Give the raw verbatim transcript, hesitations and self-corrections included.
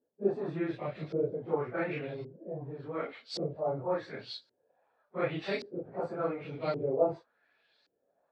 This is used by composer George Benjamin in his work Sometime Voices, where he takes the percussive element of the banjo once